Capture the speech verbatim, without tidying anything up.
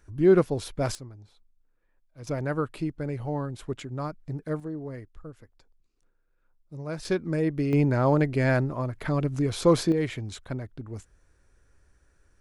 Beautiful specimens, as I never keep any horns which are not in every way perfect, unless it may be now and again on account of the associations connected with them.